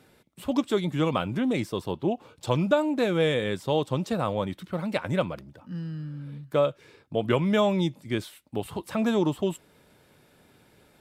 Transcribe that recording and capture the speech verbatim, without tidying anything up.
소급적인 규정을 만들m에 있어서도 전당대회에서 전체 당원이 투표를 한 게 아니란 말입니다. 음. 그러니까 뭐 몇 명이 이게 뭐 소, 상대적으로 소수